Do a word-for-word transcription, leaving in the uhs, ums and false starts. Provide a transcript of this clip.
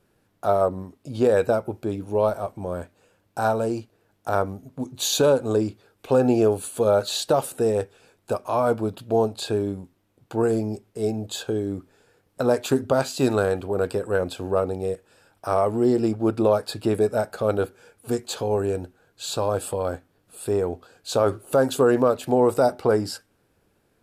um, yeah, that would be right up my alley. Um, certainly plenty of uh, stuff there that I would want to bring into Electric Bastion Land when I get round to running it. I really would like to give it that kind of Victorian sci-fi feel. So thanks very much. More of that, please.